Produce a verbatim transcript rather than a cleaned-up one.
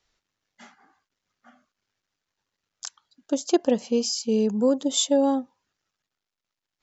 запусти профессии будущего